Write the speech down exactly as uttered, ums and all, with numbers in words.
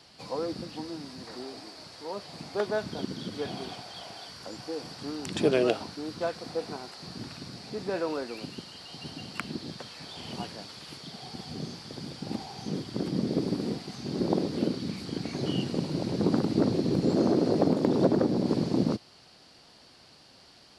Chưa